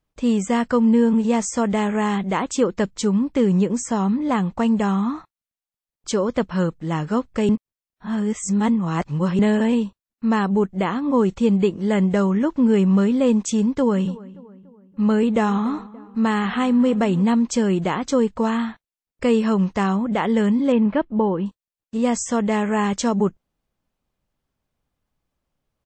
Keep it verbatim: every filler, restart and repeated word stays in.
thì ra công nương Yasodhara đã triệu tập chúng từ những xóm làng quanh đó. Chỗ tập hợp là gốc cây nơi mà Bụt đã ngồi thiền định lần đầu lúc người mới lên chín tuổi. Mới đó mà hai mươi bảy năm trời đã trôi qua, cây hồng táo đã lớn lên gấp bội. Yasodhara cho Bụt